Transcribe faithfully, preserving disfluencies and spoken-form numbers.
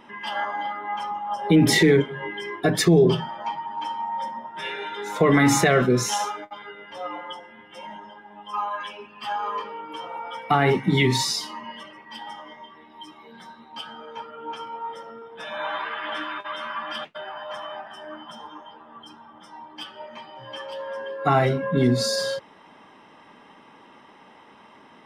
into a tool for my service. I use. I use.